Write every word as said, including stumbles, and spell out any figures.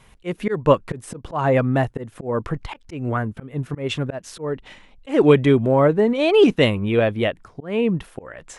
If your book could supply a method for protecting one from information of that sort, it would do more than anything you have yet claimed for it.